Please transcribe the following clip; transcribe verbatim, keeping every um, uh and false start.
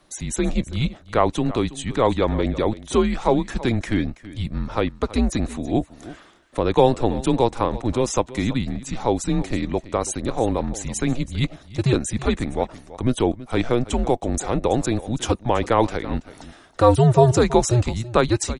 師生協議，教宗對主教任命有最後決定權，而唔係北京政府。梵蒂岡同中國談判咗十幾年之後，星期六達成一項臨時性協議。一啲人士批評話，咁樣做係向中國共產黨政府出賣教廷。教宗方濟各星期二第一次